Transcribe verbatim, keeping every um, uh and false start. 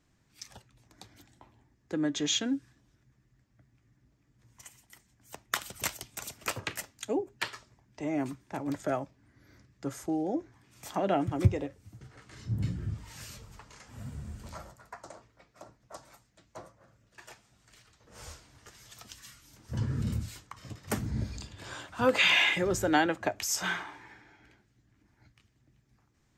The Magician. Oh, damn, that one fell. The Fool. Hold on, let me get it. Okay, it was the Nine of Cups.